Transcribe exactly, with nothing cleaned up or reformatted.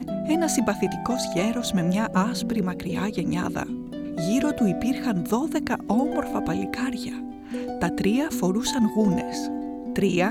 Ένα συμπαθητικός γέρος με μια άσπρη μακριά γενιάδα. Γύρω του υπήρχαν δώδεκα όμορφα παλικάρια. Τα τρία φορούσαν γούνες. Τρία